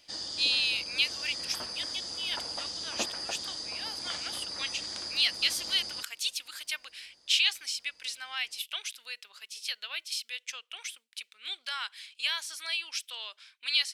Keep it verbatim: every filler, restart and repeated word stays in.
И мне говорить, то, что нет, нет, нет, куда, куда, что вы, что вы, я знаю, у нас все кончено. Нет, если вы этого хотите, вы хотя бы честно себе признаваетесь в том, что вы этого хотите, отдавайте себе отчет о том, что, типа, ну да, я осознаю, что мне с